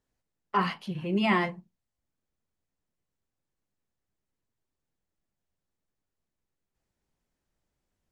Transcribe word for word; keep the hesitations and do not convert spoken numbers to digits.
Ah, qué genial.